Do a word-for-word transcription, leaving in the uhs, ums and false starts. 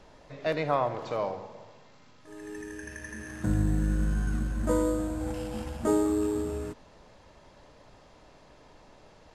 any harm at all.